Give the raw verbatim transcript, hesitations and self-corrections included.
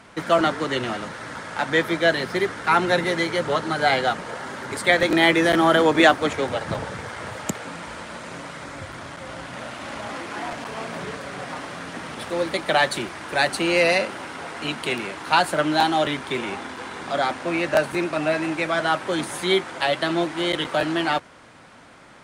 Discount आपको देने वाला हूँ, आप बेफिक्र है, सिर्फ काम करके देखिए, बहुत मज़ा आएगा आपको। इसके बाद एक नया डिज़ाइन और है, वो भी आपको शो करता हूँ। इसको बोलते हैं कराची। कराची है ईद के लिए, ख़ास रमज़ान और ईद के लिए। और आपको ये दस दिन पंद्रह दिन के बाद आपको इसी आइटमों की रिक्वायरमेंट आप